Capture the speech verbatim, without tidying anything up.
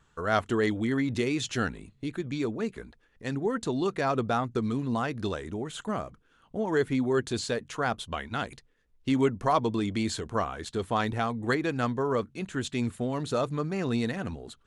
or after a weary day's journey, he could be awakened and were to look out about the moonlight glade or scrub, or if he were to set traps by night, he would probably be surprised to find how great a number of interesting forms of mammalian animals